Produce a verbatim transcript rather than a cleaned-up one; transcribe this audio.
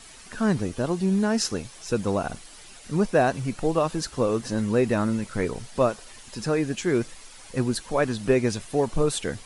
"Kindly, that'll do nicely," said the lad. And with that he pulled off his clothes and lay down in the cradle, but, to tell you the truth, it was quite as big as a four-poster.